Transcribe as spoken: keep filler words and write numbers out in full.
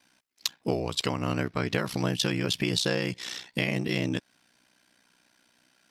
Oh, what's going on, everybody? Darryl from Lamsdale U S P S A, and in